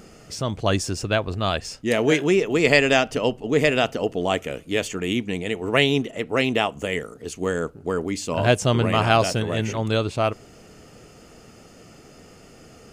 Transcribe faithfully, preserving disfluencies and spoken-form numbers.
some places, so that was nice. Yeah, we we we headed out to Op- we headed out to Opelika yesterday evening, and it rained. It rained out there is where where we saw. I had some in my house and, and on the other side of.